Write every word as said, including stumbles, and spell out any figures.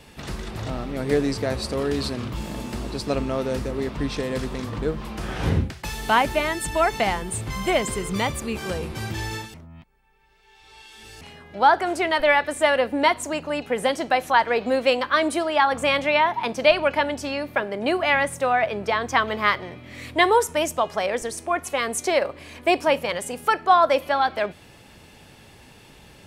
um, you know, hear these guys' stories and, and just let them know that, that we appreciate everything they do. By fans, for fans, this is Mets Weekly. Welcome to another episode of Mets Weekly, presented by Flat Rate Moving. I'm Julie Alexandria, and today we're coming to you from the New Era store in downtown Manhattan. Now, most baseball players are sports fans too. They play fantasy football, they fill out their